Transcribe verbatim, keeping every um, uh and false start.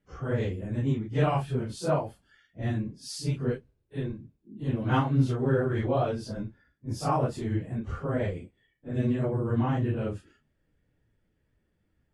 prayed. And then he would get off to himself and secret in, you know, mountains or wherever he was, and in solitude, and pray. And then, you know, we're reminded of